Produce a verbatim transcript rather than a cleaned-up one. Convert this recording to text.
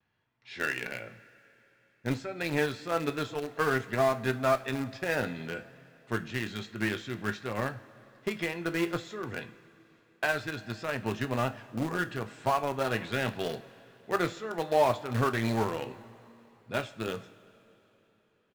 Sure you have. In sending his son to this old earth, God did not intend for Jesus to be a superstar. He came to be a servant. As his disciples, you and I, we're to follow that example. We're to serve a lost and hurting world. That's the